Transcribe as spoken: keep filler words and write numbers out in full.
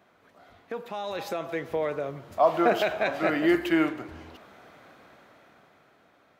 He'll polish something for them. I'll do, I'll do a YouTube